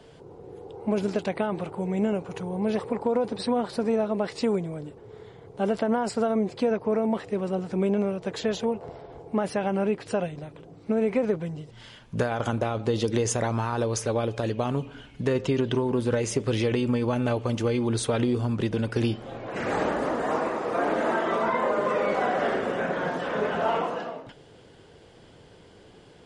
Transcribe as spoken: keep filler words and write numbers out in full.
موږ دلته ټکان پر کوو مینه نه پټوو موږ خپل کورو ته پسې واخیستو دی دغه باغچې ونیولې دلته ناست دغه منطقې د کورو مخ ته به دلته مینه نه راته کښېښول ما چې هغه نرۍ کوڅه رایله کړه نور یې ګرده بندي د ارغنداب د جګړې سره مهاله وسلوالو طالبانو د تیرو درو ورځو راهیسې پر ژړۍ میوند او پنجوایي ولسوالیو هم بریدونه کړي